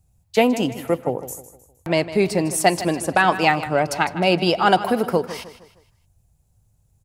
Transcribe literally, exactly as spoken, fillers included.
Jane Deeth reports. Vladimir Putin's sentiments about the Ankara attack may be unequivocal.